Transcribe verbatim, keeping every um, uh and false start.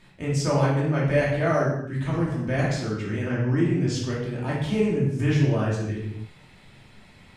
And so I'm in my backyard recovering from back surgery, and I'm reading this script, and I can't even visualize it